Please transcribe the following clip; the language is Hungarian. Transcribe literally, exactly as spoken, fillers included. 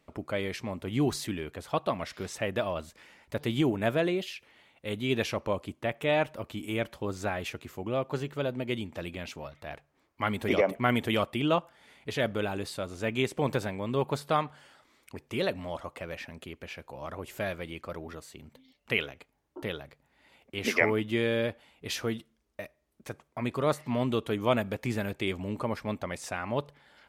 apukája is mondta, hogy jó szülők, ez hatalmas közhely, de az. Tehát egy jó nevelés, egy édesapa, aki tekert, aki ért hozzá, és aki foglalkozik veled, meg egy intelligens Walter. Mármint, hogy, Atti, mármint, hogy Attila, és ebből áll össze az az egész. Pont ezen gondolkoztam, hogy tényleg marha kevesen képesek arra, hogy felvegyék a rózsaszínt. Tényleg, tényleg. És hogy, és hogy tehát amikor azt mondod, hogy van ebbe tizenöt év munka, most mondtam egy számot,